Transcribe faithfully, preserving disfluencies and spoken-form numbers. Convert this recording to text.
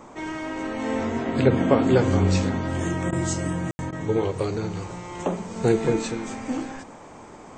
Ilan pa? Ilan pa siya? nine point seven. Bumaba na, no? nine point seven.